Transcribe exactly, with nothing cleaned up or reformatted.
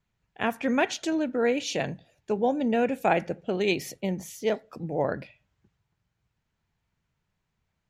After much deliberation, the woman notified the police in Silkeborg.